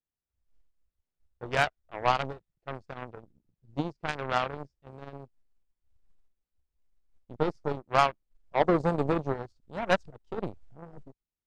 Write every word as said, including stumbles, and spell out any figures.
So yeah, a lot of it comes down to these kind of routings, and then you basically route all those individuals. Yeah, that's my kitty. I don't know if you